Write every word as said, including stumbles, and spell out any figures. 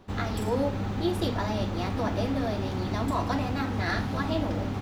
อายุยี่สิบอะไรอย่างเงี้ยตรวจได้เลยในนี้แล้วหมอก็แนะนำนะว่าให้หนู